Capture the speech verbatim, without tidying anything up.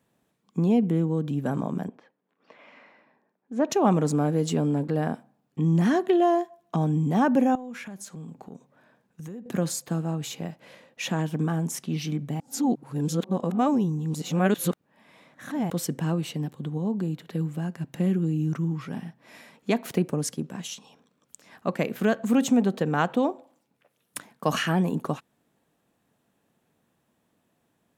Nie było diwa moment. Zaczęłam rozmawiać i on nagle, nagle on nabrał szacunku. Wyprostował się szarmancki Gilbert. Słuchym zobował i nim ze śmarcu. He, posypały się na podłogę i tutaj uwaga, perły i róże. Jak w tej polskiej baśni. Okej, okay, wr- wróćmy do tematu. Kochany i kochany.